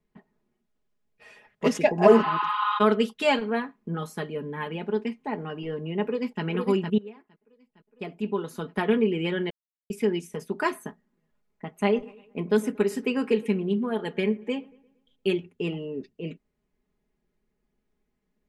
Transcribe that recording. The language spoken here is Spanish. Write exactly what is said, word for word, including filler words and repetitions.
Es Porque que, como el ah, sector de izquierda no salió nadie a protestar, no ha habido ni una protesta, menos hoy día, que al tipo lo soltaron y le dieron el servicio de irse a su casa. ¿Cachai? Entonces, por eso te digo que el feminismo de repente, el, el, el